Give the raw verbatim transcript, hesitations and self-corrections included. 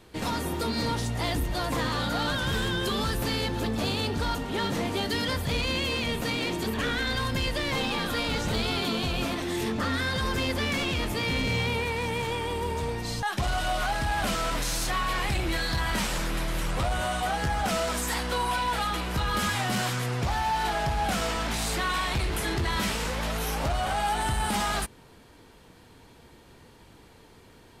Hoztam most ezt az állat, túl szép, hogy én kapjam egyedül az érzést, az álomidő érzést, én álomidő érzést. Oh, shine your light, oh, set the world on fire, oh, shine tonight, oh.